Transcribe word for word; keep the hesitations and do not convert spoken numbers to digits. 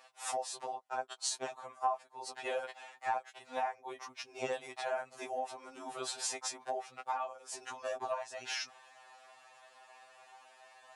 Forcible, outspoken articles appeared, couched in language which nearly turned the autumn maneuvers of six important powers into mobilization.